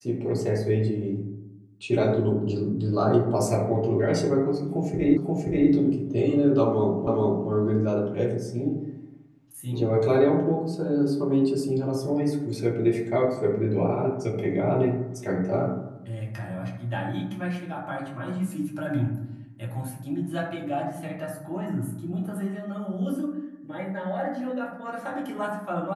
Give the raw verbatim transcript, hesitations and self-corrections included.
esse processo aí de tirar tudo de, de lá e passar para outro lugar, você vai conseguir conferir, conferir tudo que tem, né? Dar uma, uma, uma organizada prévia, assim. Sim. Já vai clarear um pouco a sua mente, assim, em relação a isso. O que você vai poder ficar, o que você vai poder doar, desapegar, né? Descartar. É, cara, eu acho que daí que vai chegar a parte mais difícil pra mim. É conseguir me desapegar de certas coisas que muitas vezes eu não uso, mas na hora de jogar fora, sabe aquilo lá que você fala,